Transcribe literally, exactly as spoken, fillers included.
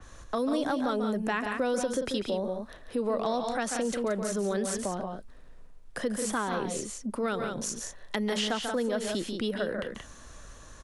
Only among the back rows of the people, who were all pressing towards the one spot, could sighs, groans, and the shuffling of feet be heard.